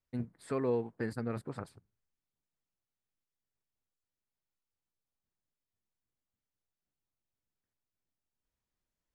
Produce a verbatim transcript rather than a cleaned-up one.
en- solo pensando las cosas.